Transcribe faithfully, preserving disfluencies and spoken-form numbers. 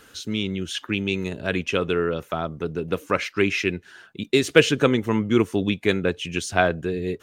It's me and you screaming at each other, uh, Fab, the, the frustration, especially coming from a beautiful weekend that you just had. Uh,